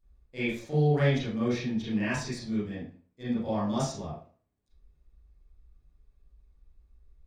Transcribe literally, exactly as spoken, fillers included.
a full range of motion gymnastics movement in the bar muscle up.